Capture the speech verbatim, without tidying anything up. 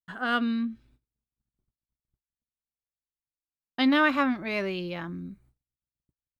Um, I know I haven't really, um